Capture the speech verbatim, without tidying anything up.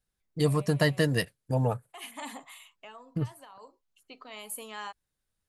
E eu vou tentar entender. Vamos lá. É um casal que se conhecem há